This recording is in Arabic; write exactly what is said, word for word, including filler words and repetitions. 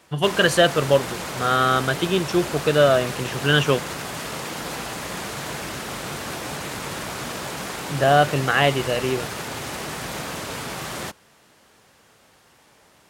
بفكر اسافر برضو. ما ما تيجي نشوفه كده، يمكن يشوف لنا شغل. ده في المعادي تقريبا.